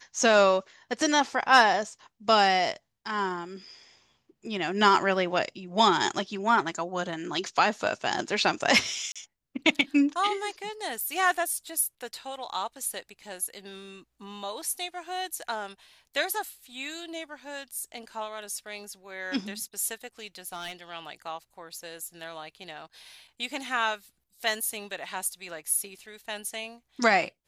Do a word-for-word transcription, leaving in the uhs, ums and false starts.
So that's enough for us, but um, you know, not really what you want. Like you want like a wooden like five foot fence or something. Oh my goodness. Yeah, that's just the total opposite because in most neighborhoods, um, there's a few neighborhoods in Colorado Springs where they're Mhm. specifically designed around like golf courses and they're like, you know, you can have fencing, but it has to be like see-through fencing. Right.